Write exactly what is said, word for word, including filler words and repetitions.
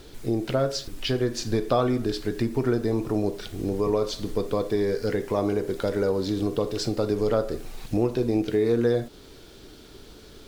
Intrați, cereți detalii despre tipurile de împrumut. Nu vă luați după toate reclamele pe care le auziți, nu toate sunt adevărate. Multe dintre ele